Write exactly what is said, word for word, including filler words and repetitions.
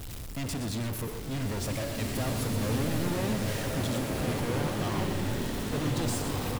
into this universe. Like I, it felt familiar in a way, which is pretty cool. Um, but it just